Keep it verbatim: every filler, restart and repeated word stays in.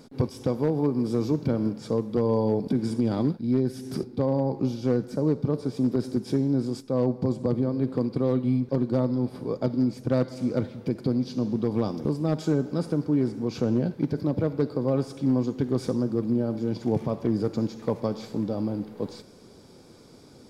Podstawowym zarzutem co do tych zmian jest to, że cały proces inwestycyjny został pozbawiony kontroli organów administracji architektoniczno-budowlanej. To znaczy następuje zgłoszenie i tak naprawdę Kowalski może tego samego dnia wziąć łopatę i zacząć kopać fundament pod